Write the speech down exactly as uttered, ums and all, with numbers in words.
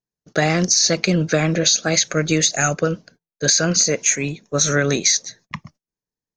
The band's second Vanderslice-produced album, "The Sunset Tree", was released.